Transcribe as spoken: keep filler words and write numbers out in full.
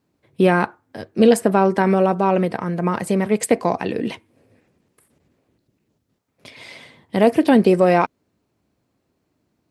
Ja millaista valtaa me ollaan valmiita antamaan esimerkiksi tekoälylle. Rekrytointia voi